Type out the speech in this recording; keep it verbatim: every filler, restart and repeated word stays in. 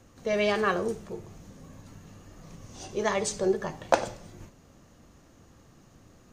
தேவையான அளவு உப்பு. இதை அடிச்சுட்டு வந்து காட்டுறேன்.